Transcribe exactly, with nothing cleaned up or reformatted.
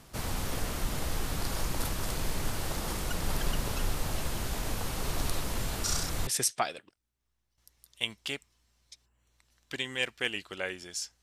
Es Spider-Man. ¿En qué primer película dices?